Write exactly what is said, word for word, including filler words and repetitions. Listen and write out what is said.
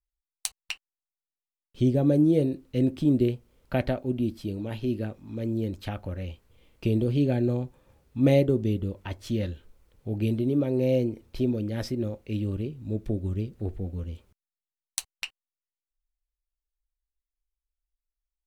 Higa manyien en kinde kata odiechieng' ma higa manyien chakoree, kendo higano medo bedo achiel. Ogendini mang'eny timo nyasino e yore mopogore opogore.